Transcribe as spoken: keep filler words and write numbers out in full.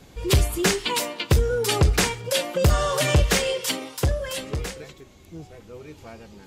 गौरी स्वागत